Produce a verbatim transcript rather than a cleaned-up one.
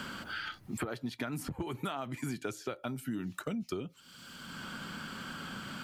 Vielleicht nicht ganz so nah, wie sich das anfühlen könnte.